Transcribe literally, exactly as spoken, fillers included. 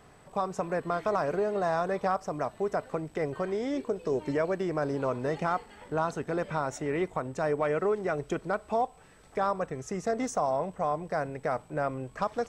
ความสำเร็จมาก็หลายเรื่องแล้วนะครับสำหรับผู้จัดคนเก่งคนนี้คุณตู่ปิยวดีมารีนนท์นะครับล่าสุดก็เลยพาซีรีส์ขวัญใจวัยรุ่นอย่างจุดนัดพบก้าวมาถึงซีซั่นที่สองพร้อมกันกับนำทัพนัก